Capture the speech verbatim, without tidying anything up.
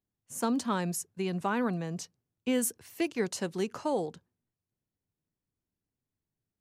Sometimes the environment is figuratively cold.